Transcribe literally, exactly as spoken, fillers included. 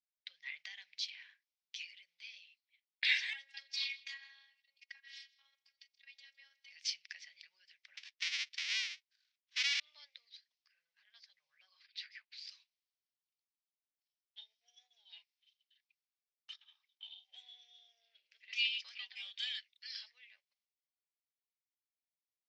또 날다람쥐야. 게으른데 사람도 싫다. 그러니까 어, 근데 왜냐면 내가 지금까지 한 일곱 여덟 번 한 번도 그 한라산을 올라가 본 적이 없어. 그래서 이번에는 가보려고.